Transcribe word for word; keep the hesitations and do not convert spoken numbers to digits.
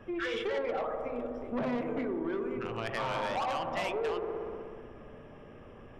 Wait, wait, I'll see, I'll see. Wait, really? No, wait, wait, wait. Don't take, don't.